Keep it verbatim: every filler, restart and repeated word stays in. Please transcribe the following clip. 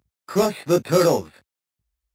Crush the turtles!